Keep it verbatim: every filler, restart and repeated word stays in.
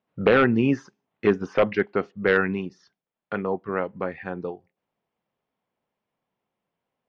Berenice is the subject of Berenice, an opera by Handel.